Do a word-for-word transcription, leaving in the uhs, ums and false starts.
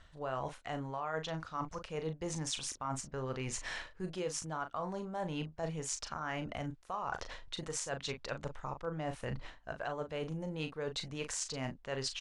wealth and large and complicated business responsibilities, who gives not only money but his time and thought to the subject of the proper method of elevating the Negro to the extent that is